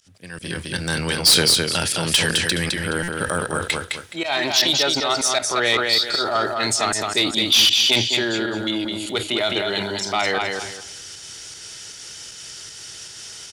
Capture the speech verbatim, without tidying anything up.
interview, and then we also uh, filmed her doing her, her artwork. Yeah, and she does not separate her art and science. They each interweave with the other and inspire.